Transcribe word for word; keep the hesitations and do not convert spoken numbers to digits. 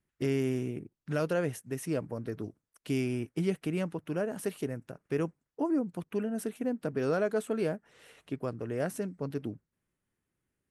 eh, la otra vez decían, ponte tú, que ellas querían postular a ser gerenta, pero obvio postulan a ser gerenta, pero da la casualidad que cuando le hacen, ponte tú,